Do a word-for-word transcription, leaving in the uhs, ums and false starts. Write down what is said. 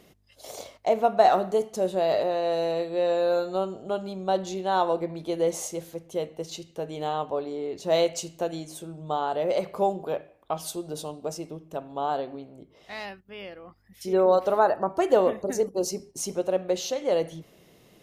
E vabbè, ho detto, cioè, eh, non, non immaginavo che mi chiedessi effettivamente città di Napoli, cioè città di- sul mare. E comunque al sud sono quasi tutte a mare, quindi È vero, ci sì. devo trovare. Ma poi devo, per esempio, si, si potrebbe scegliere tipo